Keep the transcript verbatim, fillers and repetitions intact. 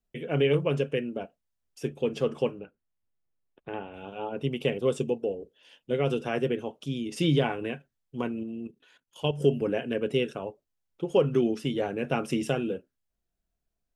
อเมริกันฟุตบอลจะเป็นแบบศึกคนชนคนอ่ะอ่าที่มีแข่งทั่วซูเปอร์โบว์แล้วก็สุดท้ายจะเป็นฮอกกี้สี่อย่างเนี้ยมันครอบคลุมหมดแล้วในประเทศเขาทุกคนดูสี่อย่างเนี้ยตามซีซั่นเลย